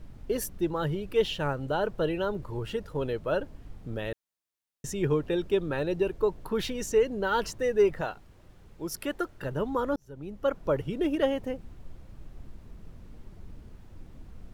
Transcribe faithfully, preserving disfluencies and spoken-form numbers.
इस तिमाही के शानदार परिणाम घोषित होने पर मैंने किसी होटल के मैनेजर को खुशी से नाचते देखा। उसके तो कदम मानो जमीन पर पड़ ही नहीं रहे थे।